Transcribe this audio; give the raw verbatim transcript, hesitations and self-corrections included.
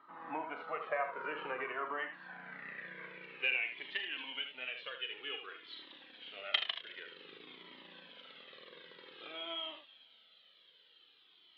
Move the switch half position, I get air brakes. Then I continue to move it, and then I start getting wheel brakes. So that's pretty good. Uh,